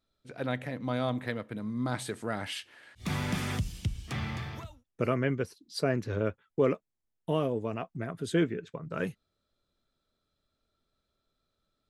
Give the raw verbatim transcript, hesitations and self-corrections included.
and I came, my arm came up in a massive rash. But I remember saying to her, well, I'll run up Mount Vesuvius one day.